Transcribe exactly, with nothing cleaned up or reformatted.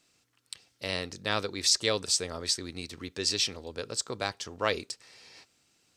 And now that we've scaled this thing, obviously we need to reposition a little bit. Let's go back to right.